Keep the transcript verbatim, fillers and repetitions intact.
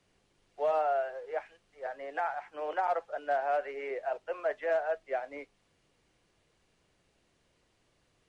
ويعني نحن نعرف أن هذه القمة جاءت يعني